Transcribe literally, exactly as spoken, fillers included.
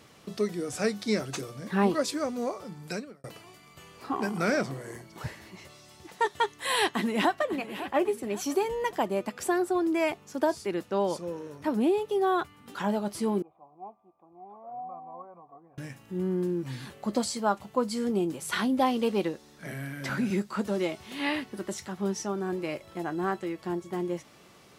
時は最近あるけどね、はい、昔はもう何もなかった。な、なんやそれあのやっぱりねあれですよね、自然の中でたくさん遊んで育ってると多分免疫が体が強いんでしょうね、きっとね。まあまあ親のおかげね。うん、うん、今年はここじゅうねんで最大レベルということで、ちょっと私花粉症なんでやだなという感じなんです。